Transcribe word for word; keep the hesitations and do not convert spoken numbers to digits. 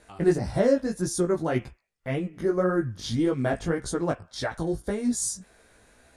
And his head is this sort of like angular, geometric, sort of like jackal face.